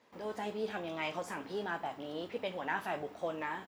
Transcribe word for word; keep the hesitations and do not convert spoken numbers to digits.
โดใจพี่ทำยังไงเขาสั่งพี่มาแบบนี้พี่เป็นหัวหน้าฝ่ายบุคคลนะ